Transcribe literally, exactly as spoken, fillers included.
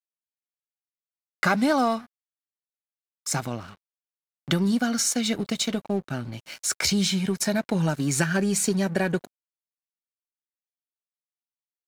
Kamilo, zavolal. Domníval se, že uteče do koupelny. Skříží ruce na pohlaví, zahalí si ňadra do